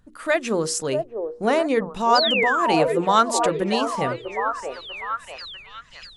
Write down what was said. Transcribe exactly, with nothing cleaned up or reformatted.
Incredulously, Lanyard pawed the body of the monster beneath him.